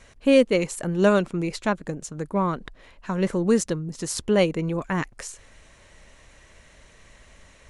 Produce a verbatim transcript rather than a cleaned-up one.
Hear this, and learn from the extravagance of the grant how little wisdom is displayed in your acts.